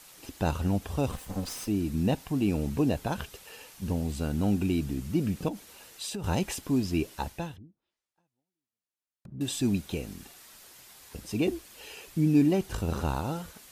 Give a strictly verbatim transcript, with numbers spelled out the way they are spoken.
par l'empereur français Napoléon Bonaparte dans un anglais de débutant sera exposé à Paris de ce week-end. Once again, une lettre rare